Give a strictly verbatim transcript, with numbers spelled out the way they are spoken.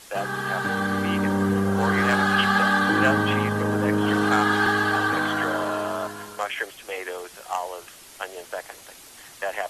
that you have to feed it, or you have to keep that, that cheese with extra toppings, extra mushrooms, tomatoes, olives, onions, that kind of thing. That happens.